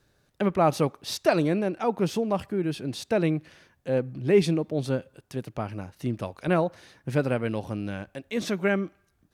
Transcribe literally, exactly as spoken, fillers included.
En we plaatsen ook stellingen. En elke zondag kun je dus een stelling uh, lezen op onze Twitterpagina Team Talk N L. En verder hebben we nog een, uh, een Instagram